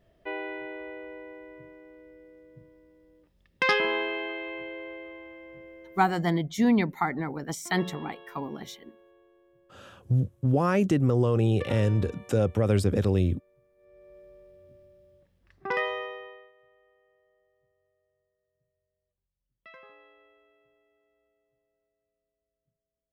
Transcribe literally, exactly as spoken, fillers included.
rather than a junior partner with a center-right coalition. Why did Meloni and the Brothers of Italy